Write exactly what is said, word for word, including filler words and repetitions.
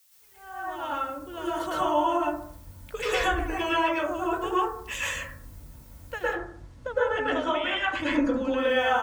เราท้อกูอยากแต่งงานกับเขาแต่แต่แต่เหมือนเขาไม่อยากแต่งกับกูเลยอะ